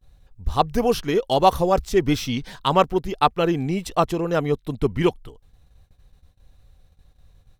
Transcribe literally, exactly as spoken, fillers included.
ভাবতে বসলে অবাক হওয়ার চেয়ে বেশি আমার প্রতি আপনার এই নীচ আচরণে আমি অত্যন্ত বিরক্ত।